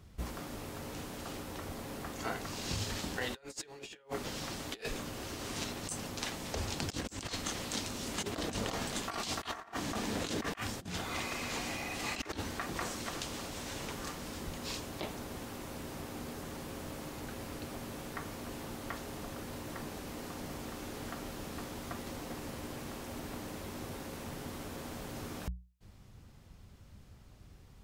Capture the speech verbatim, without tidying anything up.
Alright. Are you done stealing the show? Good.